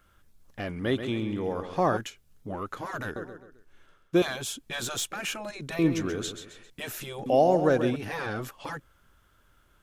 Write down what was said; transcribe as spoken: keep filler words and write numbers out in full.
and making your heart work harder. This is especially dangerous if you already have heart